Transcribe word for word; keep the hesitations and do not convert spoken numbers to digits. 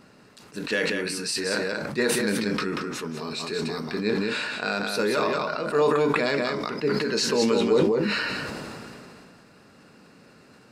the diagnosis, yeah, definitely improved from last year, in my opinion. Um, so yeah, yeah, overall good game. I predicted the Stormers would win.